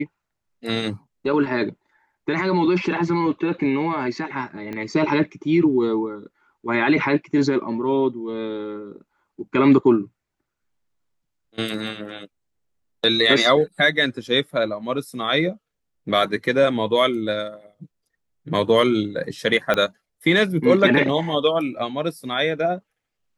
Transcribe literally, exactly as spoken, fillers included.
امم دي اول حاجه. تاني حاجه، موضوع الشريحه زي ما قلت لك ان هو هيسهل ح- يعني هيسهل حاجات كتير و... و... وهيعالج حاجات كتير زي الامراض و... والكلام ده كله. امم اللي يعني بس اول حاجه انت شايفها الاقمار الصناعيه، بعد كده موضوع ال- موضوع ال- الشريحه ده. في ناس م، بتقول لك ان يعني هو موضوع الاقمار الصناعيه ده